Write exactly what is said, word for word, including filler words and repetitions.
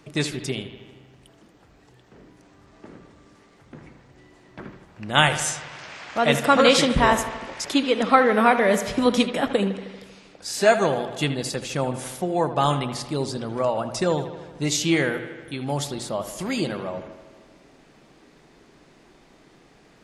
this routine. Nice. Wow, this and combination pass keep getting harder and harder as people keep going. Several gymnasts have shown four bounding skills in a row. Until this year, you mostly saw three in a row.